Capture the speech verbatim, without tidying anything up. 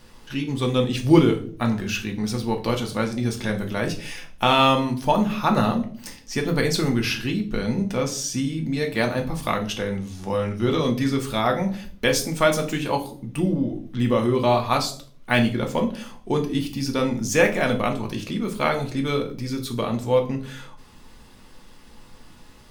sondern ich wurde angeschrieben. Ist das überhaupt Deutsch? Das weiß ich nicht, das klären wir gleich. Ähm, von Hannah. Sie hat mir bei Instagram geschrieben, dass sie mir gerne ein paar Fragen stellen wollen würde. Und diese Fragen, bestenfalls natürlich auch du, lieber Hörer, hast einige davon. Und ich diese dann sehr gerne beantworte. Ich liebe Fragen, ich liebe diese zu beantworten.